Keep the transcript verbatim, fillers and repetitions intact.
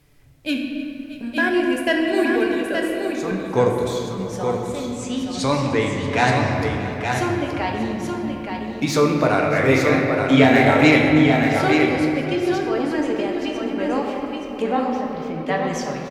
Y varios están muy bonitos. Son cortos, son, son cortos. Sencillos. Son de encanto, son de cariño, son de cariño. Y son para Rebeca para y Ana Gabriel, y Ana Gabriel. Son los pequeños poemas de Beatriz Liberoff que vamos a presentarles hoy.